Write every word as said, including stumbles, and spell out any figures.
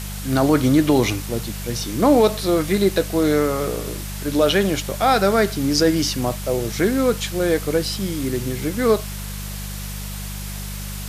налоги не должен платить в России. Ну вот ввели такое предложение, что а давайте независимо от того, живет человек в России или не живет,